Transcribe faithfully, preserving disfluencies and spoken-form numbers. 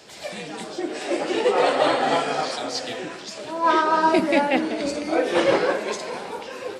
I'm scared.